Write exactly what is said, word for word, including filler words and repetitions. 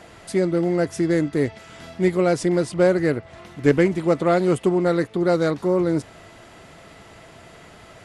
siendo en un accidente. Nicolás Himmelsberger, de veinticuatro años, tuvo una lectura de alcohol en